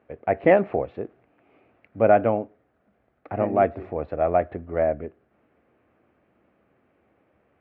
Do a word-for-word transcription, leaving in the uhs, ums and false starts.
I can force it, but I don't. I don't like to force it. I like to grab it